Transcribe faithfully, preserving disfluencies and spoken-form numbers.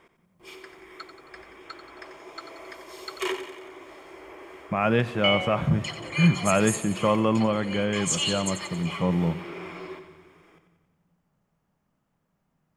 معلش يا صاحبي. معلش، ان شاء الله المرة الجاية يبقى فيها مكسب ان شاء الله.